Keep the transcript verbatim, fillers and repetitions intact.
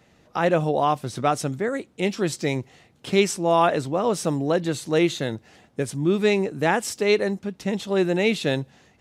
Idaho office about some very interesting case law as well as some legislation that's moving that state and potentially the nation